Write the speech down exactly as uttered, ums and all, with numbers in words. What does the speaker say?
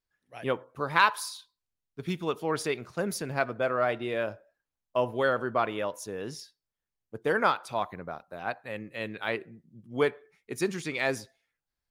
Right. You know, perhaps the people at Florida State and Clemson have a better idea of where everybody else is, but they're not talking about that. And, and I, what it's interesting as